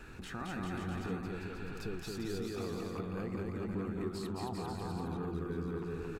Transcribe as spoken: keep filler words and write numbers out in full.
trying to, to, to see a, a, a negative number get smaller.